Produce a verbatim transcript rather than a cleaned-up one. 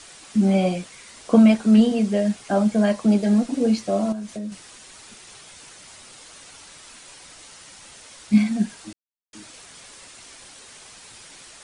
É, comer comida, falam que lá a comida é muito gostosa.